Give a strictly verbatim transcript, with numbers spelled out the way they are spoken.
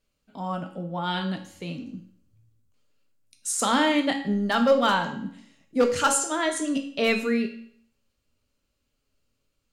on one thing. Sign number one, you're customizing every